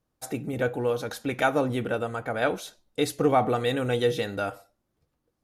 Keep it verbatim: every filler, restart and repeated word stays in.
Fantàstic miraculós explicada al Llibre de Macabeus és probablement una llegenda.